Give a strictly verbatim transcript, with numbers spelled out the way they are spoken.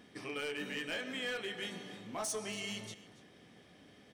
Hleri by nemieli by maso mýť.